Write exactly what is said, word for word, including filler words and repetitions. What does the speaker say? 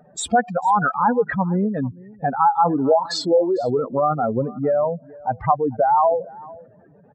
Expected honor. I would come in and, and I, I would walk slowly. I wouldn't run. I wouldn't yell. I'd probably bow.